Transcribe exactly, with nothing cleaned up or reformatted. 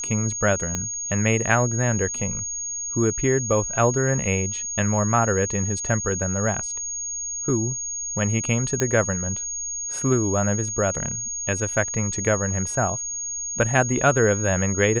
king's brethren, and made Alexander king, who appeared both elder in age and more moderate in his temper than the rest, who, when he came to the government, slew one of his brethren, as affecting to govern himself, but had the other of them in great